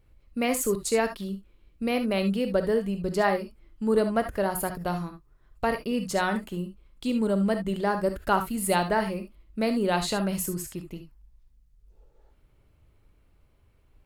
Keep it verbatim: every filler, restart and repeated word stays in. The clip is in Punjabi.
ਮੈਂ ਸੋਚਿਆ ਕੀ ਮੈਂ ਮਹਿੰਗੇ ਬਦਲ ਦੀ ਬਜਾਏ ਮੁਰੰਮਤ ਕਰਾ ਸਕਦਾ ਹਾਂ, ਪਰ ਇਹ ਜਾਣ ਕੇ ਕੀ ਮੁਰੰਮਤ ਦੀ ਲਾਗਤ ਕਾਫ਼ੀ ਜ਼ਿਆਦਾ ਹੈ, ਮੈਂ ਨਿਰਾਸ਼ਾ ਮਹਿਸੂਸ ਕੀਤੀ।